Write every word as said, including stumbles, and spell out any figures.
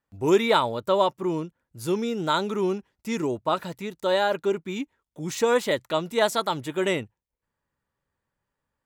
बरीं आवतां वापरून जमीन नांगरून ती रोवपाखातीर तयार करपी कुशळ शेतकामती आसात आमचेकडेन.